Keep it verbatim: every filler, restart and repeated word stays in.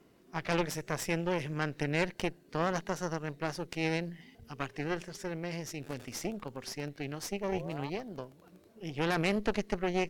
Acá lo que se está haciendo es mantener que todas las tasas de reemplazo queden a partir del tercer mes en cincuenta y cinco por ciento y no siga disminuyendo. Y yo lamento que este proyecto